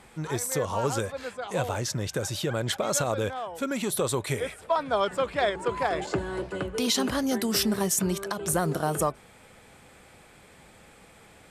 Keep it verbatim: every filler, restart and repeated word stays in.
ist zu Hause. Er weiß nicht, dass ich hier meinen Spaß habe. Für mich ist das okay. Die Champagnerduschen reißen nicht ab, Sandra sorgt